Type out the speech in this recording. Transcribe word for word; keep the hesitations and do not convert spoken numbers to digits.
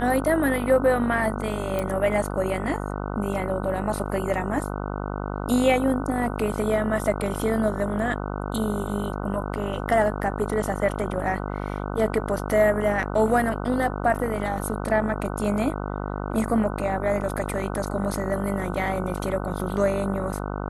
Ahorita, bueno, yo veo más de novelas coreanas, de doramas o K-dramas. Y hay una que se llama Hasta que el cielo nos dé una, y como que cada capítulo es hacerte llorar, ya que pues te habla, o bueno, una parte de la subtrama que tiene es como que habla de los cachorritos, cómo se reúnen allá en el cielo con sus dueños,